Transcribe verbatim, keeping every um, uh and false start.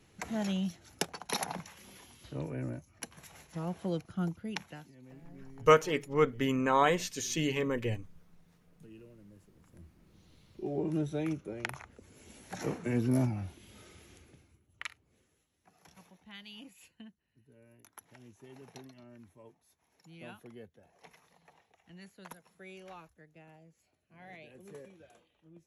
Honey. Oh, wait a minute. It's all full of concrete dust. But it would be nice to see him again. But you don't want to miss it. We won't miss anything. Oh, there's another one. A couple pennies. Penny saved a penny earned, folks. Yep. Don't forget that. And this was a free locker, guys. All right. That's it. Let me see that. Let me see